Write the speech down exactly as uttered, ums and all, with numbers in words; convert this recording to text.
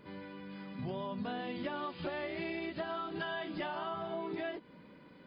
我们要飞到那遥远